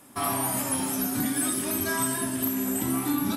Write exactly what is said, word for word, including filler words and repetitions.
Beautiful night.